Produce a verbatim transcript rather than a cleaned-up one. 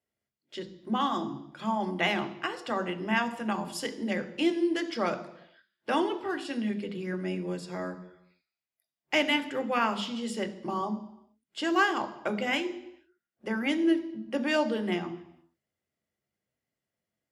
Just, Mom, calm down. I started mouthing off, sitting there in the truck. The only person who could hear me was her. And after a while, she just said, Mom, chill out, okay? They're in the, the building now.